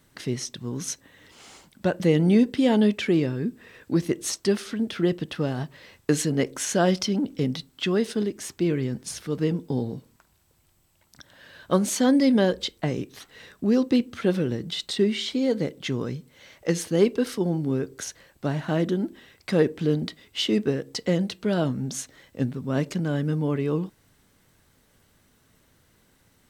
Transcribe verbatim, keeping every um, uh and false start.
festivals, but their new piano trio, with its different repertoire, is an exciting and joyful experience for them all. On Sunday, March eighth, we'll be privileged to share that joy as they perform works by Haydn, Copland, Schubert and Brahms in the Waikanae Memorial.